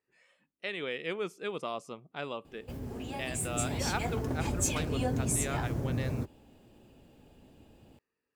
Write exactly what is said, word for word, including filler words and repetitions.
Anyway, it was it was awesome. I loved it. And uh, yeah, after after playing with Kazuya, I went in